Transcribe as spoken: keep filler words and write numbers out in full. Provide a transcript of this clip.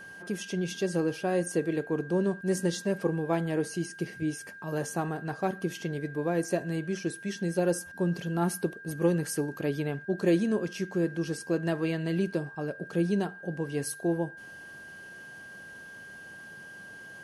На Харківщині ще залишається біля кордону незначне формування російських військ, але саме на Харківщині відбувається найбільш успішний зараз контрнаступ Збройних сил України. Україну очікує дуже складне воєнне літо, але Україна обов'язково